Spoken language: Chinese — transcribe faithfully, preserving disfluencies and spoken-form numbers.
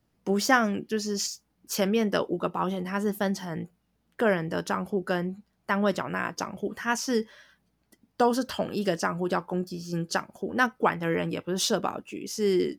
不像就是前面的五个保险它是分成个人的账户跟单位缴纳的账户，它是都是同一个账户叫公积金账户，那管的人也不是社保局，是